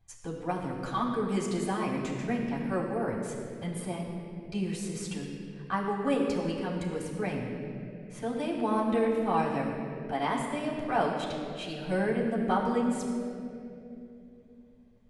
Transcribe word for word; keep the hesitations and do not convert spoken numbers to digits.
The brother conquered his desire to drink at her words and said, "Dear sister, I will wait till we come to a spring." So they wandered farther, but as they approached, she heard in the bubbling spring